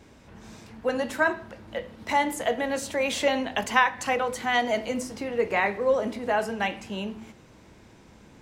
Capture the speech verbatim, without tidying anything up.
When the Trump-Pence administration attacked Title ten and instituted a gag rule in two thousand nineteen,